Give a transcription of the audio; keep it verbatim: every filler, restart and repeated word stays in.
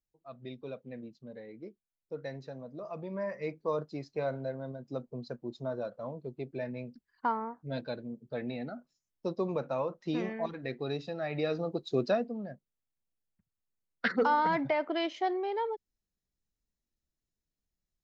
अब बिल्कुल अपने बीच में रहेगी। तो टेंशन मत लो। अभी मैं एक और चीज के अंदर में मतलब तुमसे पूछना चाहता हूँ, क्योंकि प्लानिंग हाँ। में कर, करनी है ना। तो तुम बताओ, थीम हम्म। और डेकोरेशन आइडियाज में कुछ सोचा है तुमने? आ डेकोरेशन में ना